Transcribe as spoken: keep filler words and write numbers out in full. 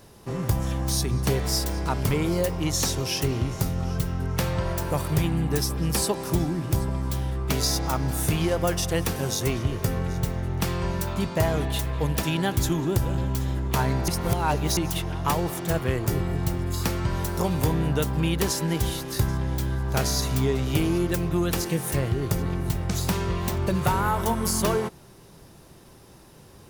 Sind jetzt am Meer ist so schön, doch mindestens so cool ist am Vierwaldstätter See. Die Berg und die Natur, einzig tragisch auf der Welt. Drum wundert mich das nicht, dass hier jedem gut gefällt. Denn warum soll